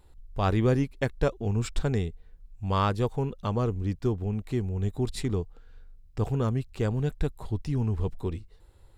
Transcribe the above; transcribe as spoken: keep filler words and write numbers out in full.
পারিবারিক একটা অনুষ্ঠানে মা যখন আমার মৃত বোনকে মনে করছিল, তখন আমি কেমন একটা ক্ষতি অনুভব করি।